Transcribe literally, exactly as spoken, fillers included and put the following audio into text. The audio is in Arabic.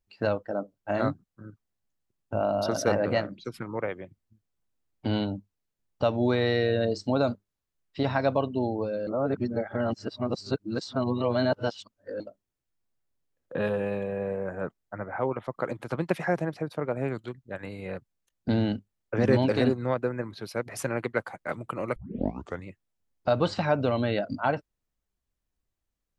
كده والكلام ده، اه. فاهم؟ مم. فهيبقى مسلسل جامد. مسلسل مرعب يعني. امم طب واسمه ده، في حاجه برضو آه، اللي هو اسمه ده لسه نضرب منها تسمع. آه انا بحاول افكر انت، طب انت في حاجه تانية بتحب تتفرج عليها غير دول يعني؟ امم غير غير ممكن. النوع ده من المسلسلات، بحيث ان انا اجيب لك ممكن اقول لك تانية. آه، بص، في حاجات دراميه، عارف؟